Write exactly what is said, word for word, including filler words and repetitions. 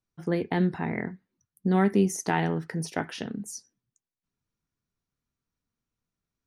Late Empire, Northeast style of constructions.